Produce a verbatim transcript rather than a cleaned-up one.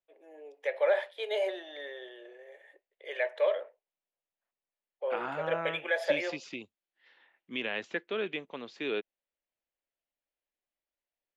¿Te acuerdas quién es el, el actor? ¿O en qué otra Ah, película ha sí, salido? sí, sí. Mira, este actor es bien conocido.